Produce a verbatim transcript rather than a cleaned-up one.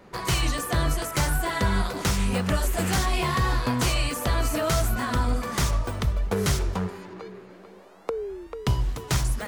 Ты же сам все сказал, я просто твоя, ты сам все знал.